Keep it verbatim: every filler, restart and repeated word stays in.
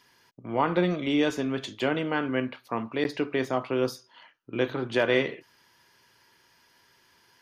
Wandering years in which Journeyman went from place to place after his Lekrjahre